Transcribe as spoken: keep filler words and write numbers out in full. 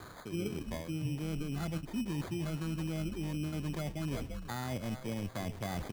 Northern California. I am feeling fantastic.